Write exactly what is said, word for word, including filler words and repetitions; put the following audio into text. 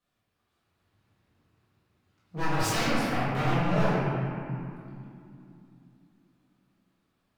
When we're satisfied, God knows.